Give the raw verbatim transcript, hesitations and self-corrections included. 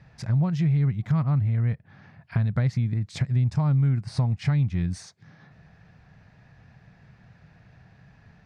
And once you hear it, you can't unhear it, and it basically it ch the entire mood of the song changes.